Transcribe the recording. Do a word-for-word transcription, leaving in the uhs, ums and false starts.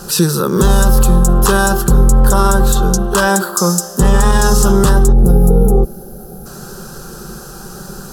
Всі заметки, детка, как же легко, незаметно.